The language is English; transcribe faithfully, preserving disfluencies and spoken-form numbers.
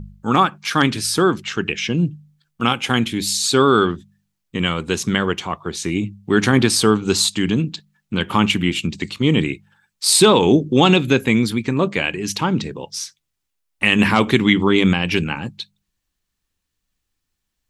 we're not trying to serve tradition. We're not trying to serve, you know, this meritocracy. We're trying to serve the student and their contribution to the community. So one of the things we can look at is timetables. And how could we reimagine that?